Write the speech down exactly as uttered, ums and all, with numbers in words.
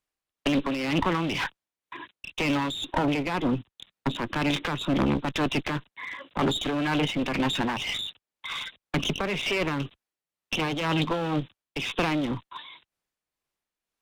la impunidad en Colombia, que nos obligaron a sacar el caso de la Unión Patriótica a los tribunales internacionales. Aquí pareciera que hay algo extraño